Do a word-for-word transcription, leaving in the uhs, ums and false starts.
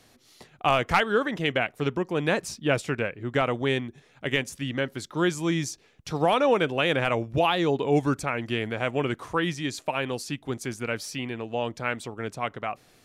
Uh, Kyrie Irving came back for the Brooklyn Nets yesterday, who got a win against the Memphis Grizzlies. Toronto and Atlanta had a wild overtime game that had one of the craziest final sequences that I've seen in a long time, so we're going to talk about